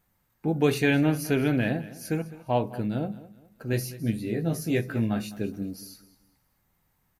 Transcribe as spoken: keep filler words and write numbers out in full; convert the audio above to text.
Bu başarının sırrı ne? Sırp halkını klasik müziğe nasıl yakınlaştırdınız?